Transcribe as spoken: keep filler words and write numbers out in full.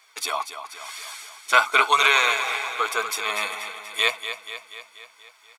그죠? 자, 그럼 오늘의 벌잔치는 예?